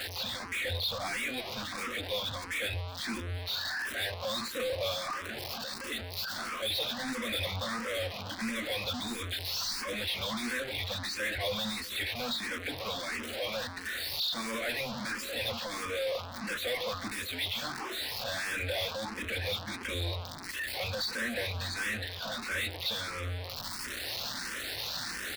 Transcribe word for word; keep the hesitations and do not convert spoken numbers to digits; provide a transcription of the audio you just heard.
assumption. So are you going to go with option two? And also, uh, it's also depending on the number, uh, depending upon the load, how much loading there, you can decide how many stiffeners you have to provide for that. So I think that's enough for the, that's all for today's video, and I hope it will help you to understand and design a right uh,